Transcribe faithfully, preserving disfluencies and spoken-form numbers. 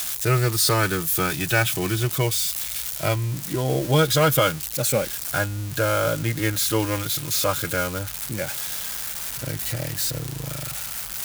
Then on the other side of uh, your dashboard is, of course, um, your works iPhone. That's right. And uh, neatly installed on its little sucker down there. Yeah. Okay, so uh,